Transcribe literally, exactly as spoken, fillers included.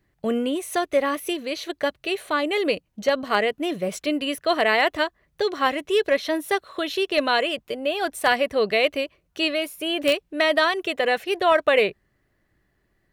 उन्नीस सौ तिरासी विश्व कप के फाइनल में जब भारत ने वेस्टइंडीज़ को हराया था तो भारतीय प्रशंसक खुशी के मारे इतने उत्साहित हो गए थे कि वे सीधे मैदान की तरफ ही दौड़ पड़े।